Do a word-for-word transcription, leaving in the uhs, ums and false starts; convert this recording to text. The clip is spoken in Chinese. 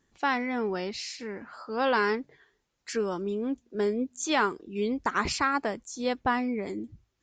范认为是荷兰者名门将云达沙的接班人。